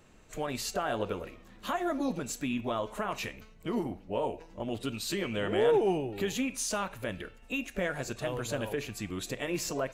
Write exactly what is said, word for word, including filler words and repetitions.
twenty style ability. Higher movement speed while crouching. Ooh, whoa, almost didn't see him there, man. Ooh. Khajiit Sock Vendor. Each pair has a ten percent oh, no. efficiency boost to any select